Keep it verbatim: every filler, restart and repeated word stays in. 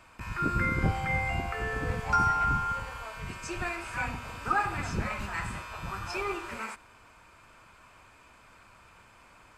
一番線ドアが閉まります。ご注意ください。